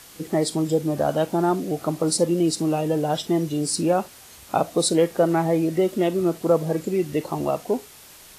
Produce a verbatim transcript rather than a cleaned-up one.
लिखना है इसमुल जद में दादा का नाम, वो कंपलसरी नहीं, इसमुल आइला लास्ट नेम, जिनसिया आपको सिलेक्ट करना है। ये देख लें, अभी मैं पूरा भर के भी दिखाऊंगा आपको।